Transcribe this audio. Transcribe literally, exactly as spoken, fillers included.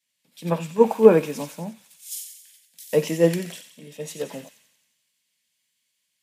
qui marche beaucoup avec les enfants. Avec les adultes, il est facile à comprendre.